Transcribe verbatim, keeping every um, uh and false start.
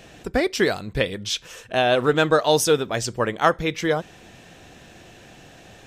the Patreon page. Uh, remember also that by supporting our Patreon,